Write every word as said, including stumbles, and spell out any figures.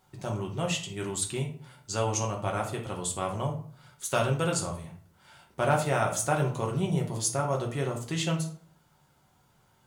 i tam ludności ruskiej założono parafię prawosławną w Starym Berezowie. Parafia w Starym Korninie powstała dopiero w tysiąc